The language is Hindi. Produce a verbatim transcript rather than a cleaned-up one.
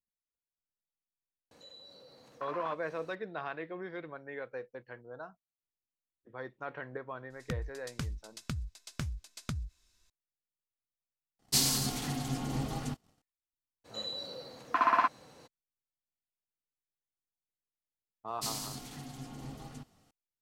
और वहां पे ऐसा होता है कि नहाने को भी फिर मन नहीं करता इतने ठंड में ना, कि भाई इतना ठंडे पानी में कैसे जाएंगे इंसान। हाँ हाँ हाँ।